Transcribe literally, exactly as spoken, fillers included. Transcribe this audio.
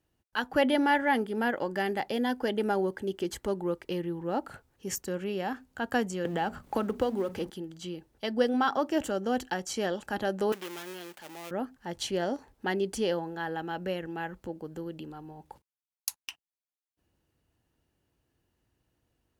Akwede mar rangi mar oganda en akwede mawuok nikech pogruok e riwruok, historia, kaka ji odak, kod pogruok e kind ji. E gweng' ma oketo dhoot achiel kata dhoudi mang'eny kamoro achiel ma nitie e ong'ala maber mar pogo dhoudi mamoko.